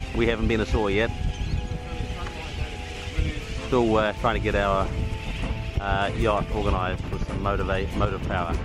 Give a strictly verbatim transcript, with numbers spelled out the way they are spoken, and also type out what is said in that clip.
We haven't been ashore yet. Still uh, trying to get our uh, yacht organised with some motivate, motive power.